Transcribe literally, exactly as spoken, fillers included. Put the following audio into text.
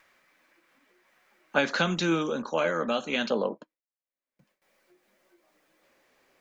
I've come to inquire about the antelope.